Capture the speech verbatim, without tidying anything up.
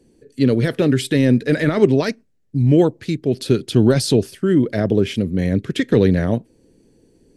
you know, we have to understand, and, and I would like more people to, to wrestle through abolition of man, particularly now.